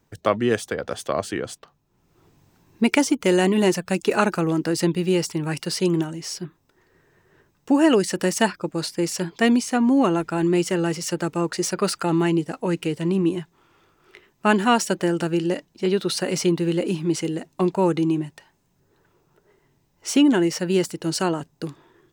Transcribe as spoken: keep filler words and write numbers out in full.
että viestejä tästä asiasta. Me käsitellään yleensä kaikki arkaluontoisempi viestinvaihto Signalissa. Puheluissa tai sähköposteissa tai missään muuallakaan me ei sellaisissa tapauksissa koskaan mainita oikeita nimiä, vaan haastateltaville ja jutussa esiintyville ihmisille on koodinimet. Signalissa viestit on salattu.